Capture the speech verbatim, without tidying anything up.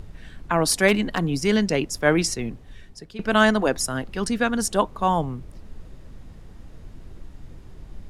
Our Australian and New Zealand dates very soon, so keep an eye on the website, guilty feminist dot com.